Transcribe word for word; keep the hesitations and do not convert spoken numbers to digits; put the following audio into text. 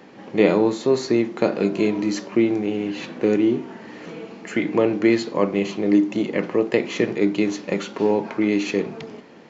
they are also safeguards against discriminatory treatment based on nationality and protection against expropriation